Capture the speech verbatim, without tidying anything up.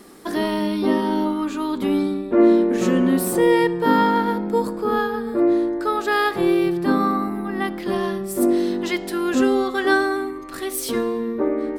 Aujourd'hui, je ne sais pas pourquoi, quand j'arrive dans la classe, j'ai toujours l'impression